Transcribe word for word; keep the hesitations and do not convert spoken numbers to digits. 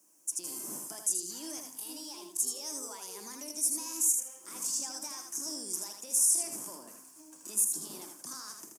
Dude, but do you have any idea who I am under this mask? I've shelled out clues like this surfboard, this can of pop,